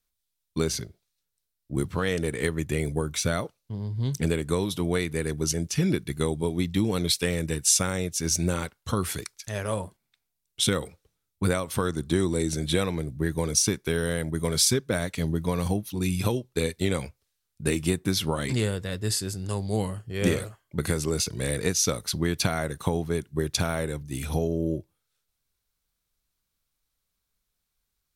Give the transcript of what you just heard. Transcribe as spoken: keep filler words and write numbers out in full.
listen, we're praying that everything works out mm-hmm. and that it goes the way that it was intended to go. But we do understand that science is not perfect at all. So without further ado, ladies and gentlemen, we're going to sit there and we're going to sit back and we're going to hopefully hope that, you know, they get this right. Yeah, that this is no more. Yeah. yeah. Because listen, man, it sucks. We're tired of COVID. We're tired of the whole